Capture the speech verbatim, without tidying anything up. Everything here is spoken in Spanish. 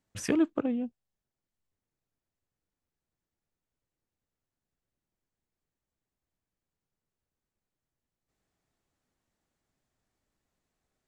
Parciales para allá.